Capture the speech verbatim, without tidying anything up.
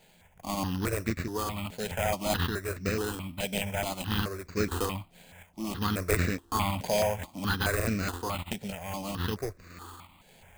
Um, we didn't do too well in the first half last year against Baylor, and that game got out of hand really quick, so we was running basic um, calls when I got in as far as keeping it all uh, simple.